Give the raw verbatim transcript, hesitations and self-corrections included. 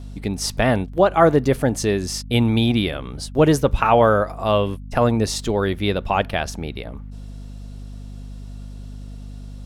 you can spend. What are the differences in mediums? What is the power of telling this story via the podcast medium?